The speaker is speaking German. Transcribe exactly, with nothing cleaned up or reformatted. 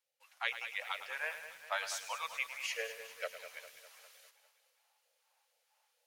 und einige andere als monotypische Gattungen.